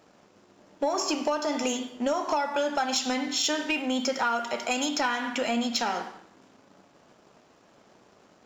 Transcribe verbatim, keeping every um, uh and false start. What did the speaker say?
Most importantly, no corporal punishment should be meted out at any time to any child.